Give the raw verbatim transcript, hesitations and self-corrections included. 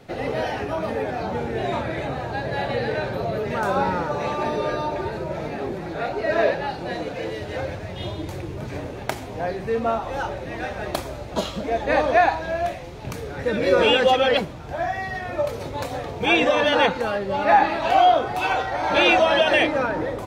Mi, mi,